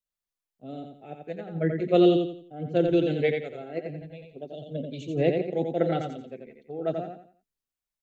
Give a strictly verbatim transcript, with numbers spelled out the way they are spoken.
आपके ना multiple answer जो जनरेट कर रहा है, कहीं ना कहीं थोड़ा सा उसमें इशू है कि प्रॉपर ना समझ करके थोड़ा सा